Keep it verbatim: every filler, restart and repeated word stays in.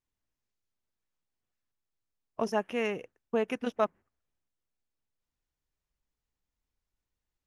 O sea que puede que tus papás,